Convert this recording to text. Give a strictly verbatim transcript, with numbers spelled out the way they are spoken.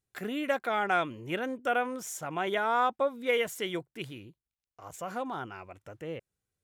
क्रीडकाणां निरन्तरं समयापव्ययस्य युक्तिः असहमाना वर्तते।